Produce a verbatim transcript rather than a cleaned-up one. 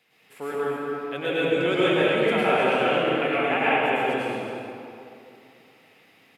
For, and then the good that you